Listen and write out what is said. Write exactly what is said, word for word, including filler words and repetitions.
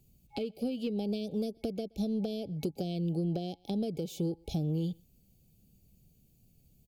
ꯑꯩꯈꯣꯏꯒꯤ ꯃꯅꯥꯛ ꯅꯛꯄꯗ ꯐꯝꯕ ꯗꯨꯀꯥꯟꯒꯨꯝꯕ ꯑꯃꯗꯁꯨ ꯐꯪꯏ꯫